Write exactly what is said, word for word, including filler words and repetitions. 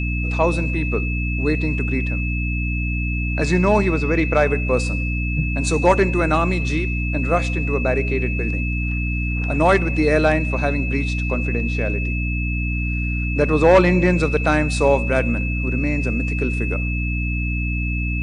a thousand people waiting to greet him. As you know, he was a very private person, and so got into an army jeep and rushed into a barricaded building, annoyed with the airline for having breached confidentiality. That was all Indians of the time saw of Bradman, who remains a mythical figure.